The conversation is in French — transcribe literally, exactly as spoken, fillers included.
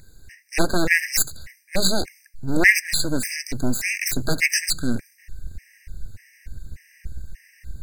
だから、なぜ、もう一度、c'est pas que